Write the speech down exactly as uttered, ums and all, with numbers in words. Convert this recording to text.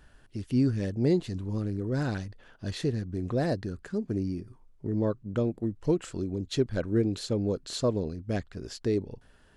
"If you had mentioned wanting a ride, I should have been glad to accompany you," remarked Dunk reproachfully when Chip had ridden somewhat sullenly back to the stable.